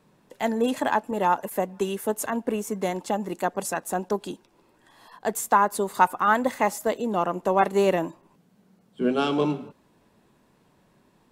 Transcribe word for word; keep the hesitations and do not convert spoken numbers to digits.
and legeradmiraal Yvette Davids aan president Chandrika Persat Santokhi. Het staatshoofd gaf aan de gesten enorm te waarderen. Suriname